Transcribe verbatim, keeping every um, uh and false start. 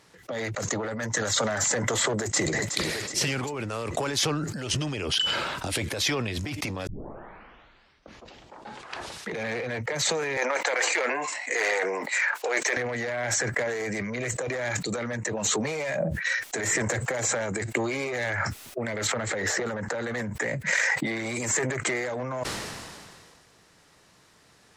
particularmente en la zona centro-sur de Chile. Señor gobernador, ¿cuáles son los números, afectaciones, víctimas? Mira, en el caso de nuestra región, eh, hoy tenemos ya cerca de diez mil hectáreas totalmente consumidas, trescientas casas destruidas, una persona fallecida lamentablemente, y incendios que aún no...